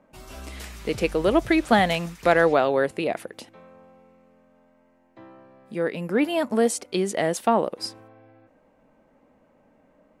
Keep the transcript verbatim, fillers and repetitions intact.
They take a little pre-planning, but are well worth the effort. Your ingredient list is as follows.